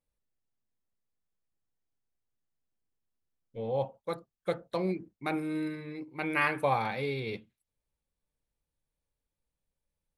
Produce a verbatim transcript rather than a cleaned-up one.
โอ้ก็ก็ต้องมันมันนานกว่าไอ้